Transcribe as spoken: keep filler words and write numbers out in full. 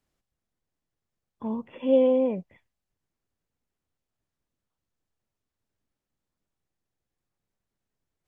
โอเค